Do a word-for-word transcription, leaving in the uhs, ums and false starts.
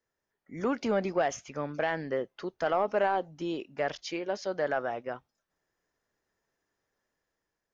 L'ultimo di questi comprende tutta l'opera di Garcilaso de la Vega.